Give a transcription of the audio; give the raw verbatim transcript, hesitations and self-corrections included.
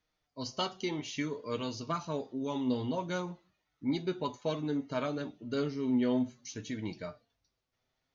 Ostatkiem sił rozwahał ułomną nogę, niby potwornym taranem uderzył nią w przeciwnika.